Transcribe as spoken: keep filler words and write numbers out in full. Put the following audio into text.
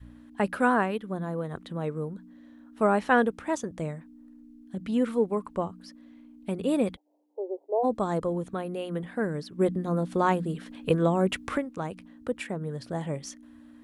I cried when I went up to my room, for I found a present there, a beautiful workbox, and in it was a small Bible with my name and hers written on a flyleaf in large print-like but tremulous letters.